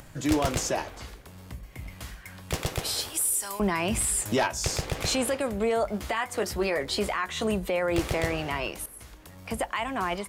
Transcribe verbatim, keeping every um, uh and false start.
do on set? She's so nice. Yes. She's like a real, that's what's weird. She's actually very, very nice. Because I don't know, I just